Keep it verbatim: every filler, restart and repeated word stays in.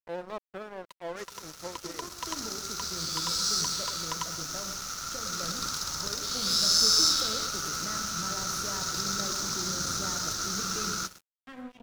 or nocturnal orexin protein. Tuyên bố chủ tịch Triều Tiên dừng vận lớn ở Biển Đông trộn lẫn với vùng đặc khu kinh tế của Việt Nam, Malaysia, Brunei, Indonesia và Philippines. Hàng nghìn